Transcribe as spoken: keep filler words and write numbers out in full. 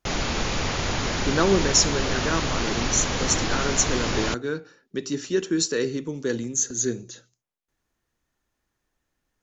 Genaue Messungen ergaben allerdings, dass die Ahrensfeller Berge mit die vierthöchste Erhebung Berlins sind.